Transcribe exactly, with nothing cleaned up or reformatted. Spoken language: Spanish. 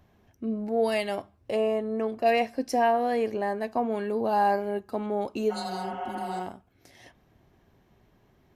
Bueno, eh, nunca había escuchado de Irlanda como un lugar como ideal para,